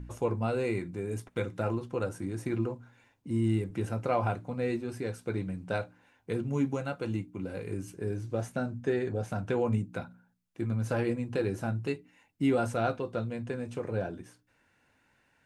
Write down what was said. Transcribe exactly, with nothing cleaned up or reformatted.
forma de, de despertarlos, por así decirlo, y empieza a trabajar con ellos y a experimentar. Es muy buena película, es, es bastante, bastante bonita, tiene un mensaje bien interesante y basada totalmente en hechos reales.